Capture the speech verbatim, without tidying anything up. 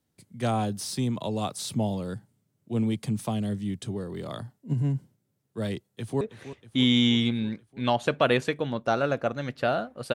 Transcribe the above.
God seem a lot smaller when we confine our view to where we are. Mm-hmm. Right. If we're, if we're, if we're, y no se parece como tal a la carne mechada. O sea,